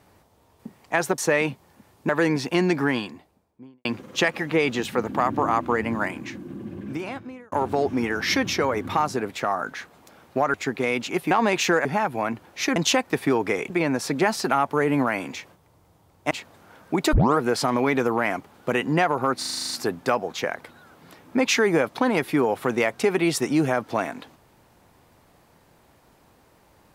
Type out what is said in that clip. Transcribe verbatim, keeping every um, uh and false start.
As they say, everything's in the green, meaning check your gauges for the proper operating range. The amp meter or voltmeter should show a positive charge. Water pressure gauge, if you now make sure you have one, should and check the fuel gauge, be in the suggested operating range. We took care of this on the way to the ramp, but it never hurts to double check. Make sure you have plenty of fuel for the activities that you have planned.